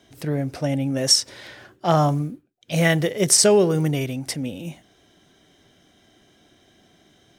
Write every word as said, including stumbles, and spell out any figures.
through in planning this. Um, and it's so illuminating to me.